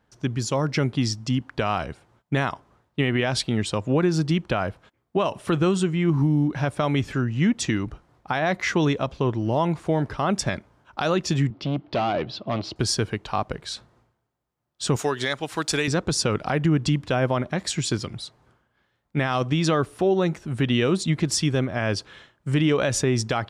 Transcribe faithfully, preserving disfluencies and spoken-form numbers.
The Bizarre Junkies Deep Dive. Now, you may be asking yourself, what is a deep dive? Well, for those of you who have found me through YouTube, I actually upload long-form content. I like to do deep dives on specific topics. So for example, for today's episode, I do a deep dive on exorcisms. Now, these are full-length videos. You could see them as video essays, documentaries,